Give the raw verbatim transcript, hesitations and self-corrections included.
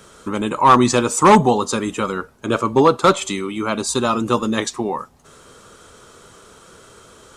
invented, armies had to throw bullets at each other, and if a bullet touched you, you had to sit out until the next war.